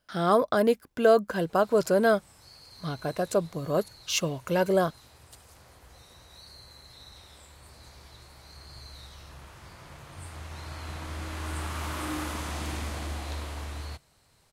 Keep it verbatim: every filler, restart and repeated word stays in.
हांव आनीक प्लग घालपाक वचना, म्हाका ताचो बरोच शॉक लागला.